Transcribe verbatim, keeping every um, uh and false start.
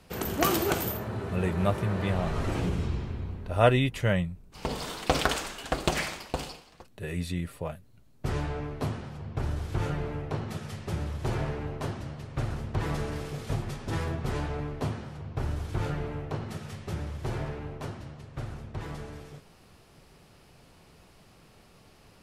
I leave nothing behind. The harder you train, the easier you fight.